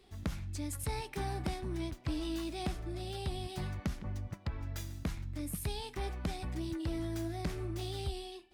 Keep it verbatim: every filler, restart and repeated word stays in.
Just cycle them repeatedly. The secret between you